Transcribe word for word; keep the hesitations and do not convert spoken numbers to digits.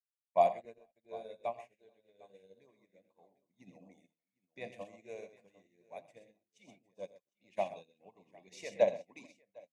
把这个这个当时的这个六亿人口五亿农民变成一个可以完全禁锢在土地上的某种这个现代奴隶。